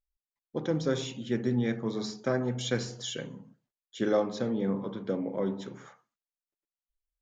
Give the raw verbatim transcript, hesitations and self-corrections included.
Potem zaś jedynie pozostanie przestrzeń, dzieląca mię od domu ojców.